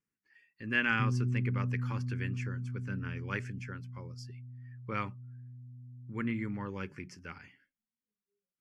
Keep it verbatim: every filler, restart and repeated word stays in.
And then I also think about the cost of insurance within a life insurance policy. Well, when are you more likely to die?